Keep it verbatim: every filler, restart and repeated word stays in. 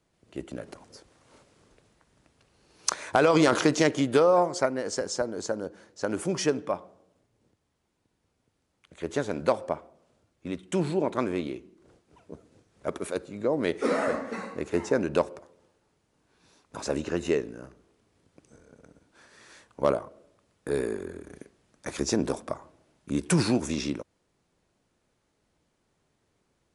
qui est une attente. Alors il y a un chrétien qui dort, ça ne, ça, ça, ne, ça, ne, ça ne fonctionne pas. Un chrétien, ça ne dort pas. Il est toujours en train de veiller. Un peu fatigant, mais les chrétiens ne dorment pas. Dans sa vie chrétienne. Hein. Euh, voilà. Euh, un chrétien ne dort pas. Il est toujours vigilant.